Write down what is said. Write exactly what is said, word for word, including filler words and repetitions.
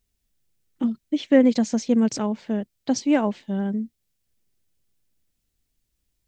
Oh, ich will nicht, dass das jemals aufhört, dass wir aufhören.